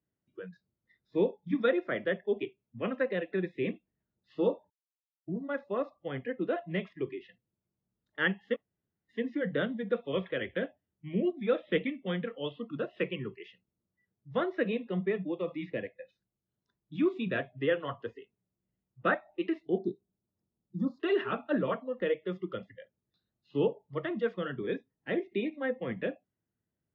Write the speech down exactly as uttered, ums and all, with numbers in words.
sequence. So you verified that, okay, one of the character is same. So move my first pointer to the next location. And since, since you're done with the first character, move your second pointer also to the second location. Once again, compare both of these characters. You see that they are not the same. But it is okay. You still have a lot more characters to consider. So what I'm just going to do is, I will take my pointer